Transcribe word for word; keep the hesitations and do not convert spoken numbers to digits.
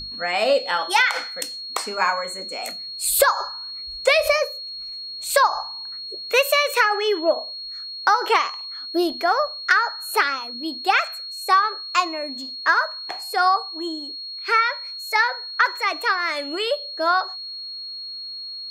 right? Outside yeah. for two hours a day. So, this is, so, this is how we roll. Okay, we go outside, we get some energy up, so we have some outside time. We go